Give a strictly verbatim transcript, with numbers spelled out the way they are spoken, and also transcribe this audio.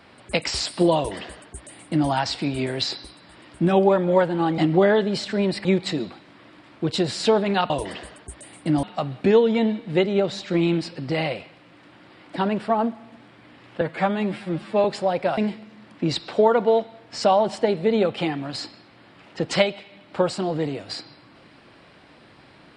explode in the last few years. Nowhere more than on, and where are these streams? YouTube, which is serving up in a billion video streams a day. Coming from? They're coming from folks like us. These portable solid-state video cameras to take personal videos.